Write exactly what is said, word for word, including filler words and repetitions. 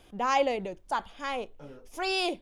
ได้เลยเดี๋ยวจัดให้ฟรี